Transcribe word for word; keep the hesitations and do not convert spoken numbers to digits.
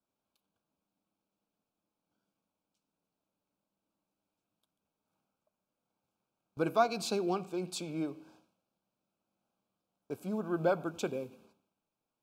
But if I could say one thing to you, if you would remember today